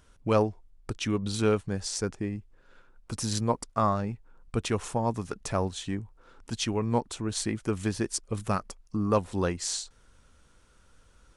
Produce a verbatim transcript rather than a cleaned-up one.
"Well, but you observe, miss," said he, "that it is not I, but your father that tells you that you are not to receive the visits of that Lovelace."